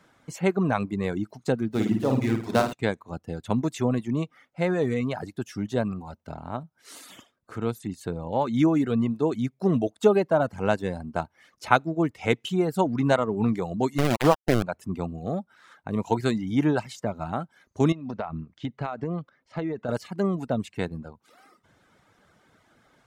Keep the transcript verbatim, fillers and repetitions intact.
세금 낭비네요. 입국자들도 일정 비율 부담시켜야 할 것 같아요. 전부 지원해주니 해외여행이 아직도 줄지 않는 것 같다. 그럴 수 있어요. 이오일오 님도 입국 목적에 따라 달라져야 한다. 자국을 대피해서 우리나라로 오는 경우, 뭐 유학생 같은 경우, 아니면 거기서 이제 일을 하시다가 본인 부담, 기타 등 사유에 따라 차등 부담시켜야 된다고.